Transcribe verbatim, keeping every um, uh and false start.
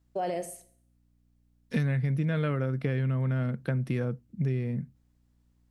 ¿Cuál es? En Argentina la verdad que hay una buena cantidad de,